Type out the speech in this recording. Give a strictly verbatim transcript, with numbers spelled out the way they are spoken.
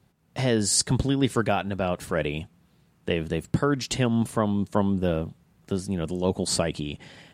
has completely forgotten about Freddy. They've they've purged him from from the, the you know the local psyche,